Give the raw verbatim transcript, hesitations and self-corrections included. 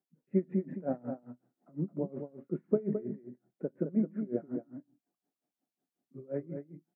uh, was persuaded that Demetria lay